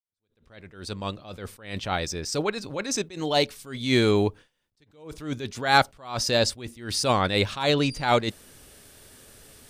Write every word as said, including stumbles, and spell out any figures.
with the Predators, among other franchises. So what is what has it been like for you to go through the draft process with your son, a highly touted